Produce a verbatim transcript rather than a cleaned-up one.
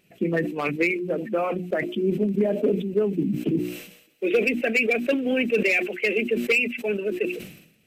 aqui mais uma vez, adoro estar aqui e bom dia a todos os ouvintes. Os ouvintes também gostam muito dela, porque a gente sente quando você